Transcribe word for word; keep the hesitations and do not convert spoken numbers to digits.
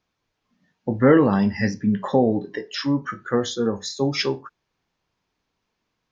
Oberlin has been called the true precursor of social criticism.